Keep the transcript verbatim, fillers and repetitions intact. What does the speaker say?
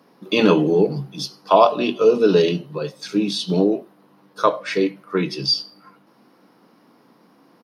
The inner wall is partly overlaid by three small, cup-shaped craters.